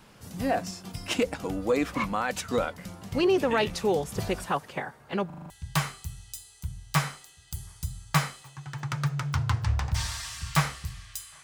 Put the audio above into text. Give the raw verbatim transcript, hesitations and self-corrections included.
Yes. Get away from my truck. We need the right tools to fix healthcare. And